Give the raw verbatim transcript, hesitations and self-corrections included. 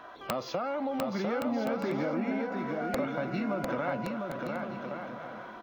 По самому гребню этой горы проходила грань.